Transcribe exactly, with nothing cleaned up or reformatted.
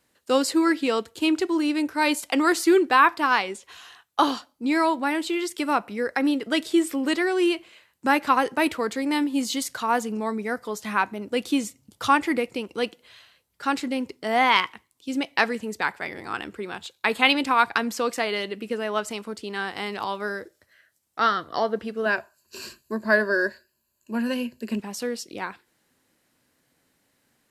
Those who were healed came to believe in Christ and were soon baptized. Oh, Nero, why don't you just give up? You're, I mean, like, he's literally, by co- by torturing them, he's just causing more miracles to happen. Like, he's contradicting, like, contradicting, ugh. He's made, everything's backfiring on him, pretty much. I can't even talk. I'm so excited because I love Saint Fotina and all of her, um, all the people that were part of her, what are they? The confessors? Yeah.